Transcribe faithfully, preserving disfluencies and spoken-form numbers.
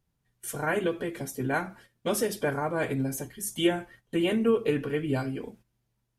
fray Lope Castelar no se esperaba en la sacristía, leyendo el breviario.